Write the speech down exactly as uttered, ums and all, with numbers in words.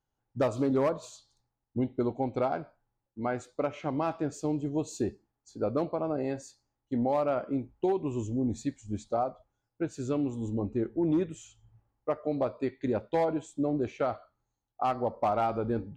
das melhores, muito pelo contrário, mas para chamar a atenção de você, cidadão paranaense, que mora em todos os municípios do estado. Precisamos nos manter unidos para combater criatórios, não deixar água parada dentro